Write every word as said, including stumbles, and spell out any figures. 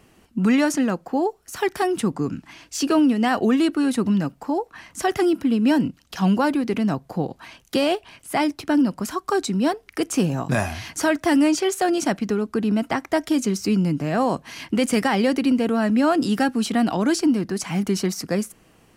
물엿을 넣고 설탕 조금, 식용유나 올리브유 조금 넣고 설탕이 풀리면 견과류들을 넣고 깨, 쌀, 투박 넣고 섞어주면 끝이에요. 네. 설탕은 실선이 잡히도록 끓이면 딱딱해질 수 있는데요. 근데 제가 알려드린 대로 하면 이가 부실한 어르신들도 잘 드실 수가 있어요.